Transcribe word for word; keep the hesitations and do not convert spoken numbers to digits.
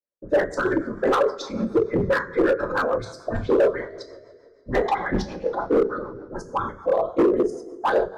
That's unfulfilled significant factor of our special event. The energy of the room was wonderful. It was